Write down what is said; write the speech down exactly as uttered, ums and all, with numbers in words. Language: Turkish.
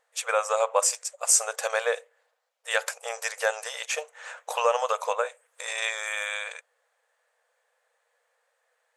İşi biraz daha basit. Aslında temele yakın indirgendiği için kullanımı da kolay. Ee,